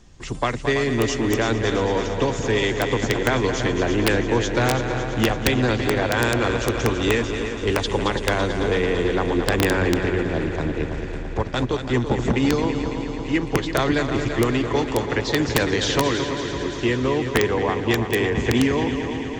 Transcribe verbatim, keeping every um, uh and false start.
Por su parte, no subirán de los doce catorce grados en la línea de costa y apenas llegarán a los ocho o diez en las comarcas de la montaña interior de Alicante. Por tanto, tiempo frío, tiempo estable anticiclónico con presencia de sol en el cielo, pero ambiente frío,